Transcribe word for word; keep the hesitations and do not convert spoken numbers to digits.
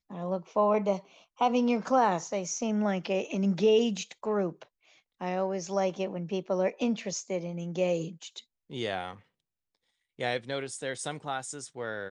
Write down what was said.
I look forward to having your class. They seem like a, an engaged group. I always like it when people are interested and engaged. Yeah. Yeah, I've noticed there are some classes where